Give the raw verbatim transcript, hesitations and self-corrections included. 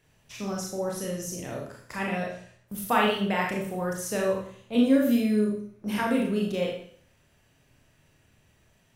nationalist forces, you know, kind of fighting back and forth. So in your view, how did we get